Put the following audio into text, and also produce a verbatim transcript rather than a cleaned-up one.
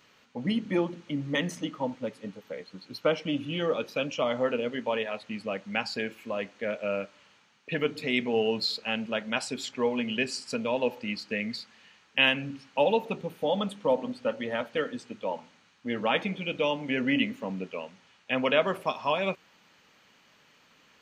we build immensely complex interfaces, especially here at Sencha. I heard that everybody has these like massive like uh, uh, pivot tables and like massive scrolling lists and all of these things. And all of the performance problems that we have there is the D O M. We're writing to the D O M, we're reading from the D O M. And whatever, however